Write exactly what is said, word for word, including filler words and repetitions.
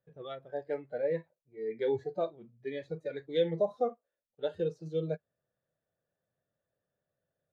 انت بقى تخيل كده انت رايح جو شتاء والدنيا شتي عليك وجاي متاخر، في الاخر الاستاذ يقول لك